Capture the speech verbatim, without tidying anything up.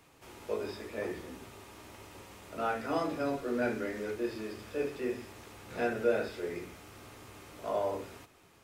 for this occasion. And I can't help remembering that this is the fiftieth anniversary of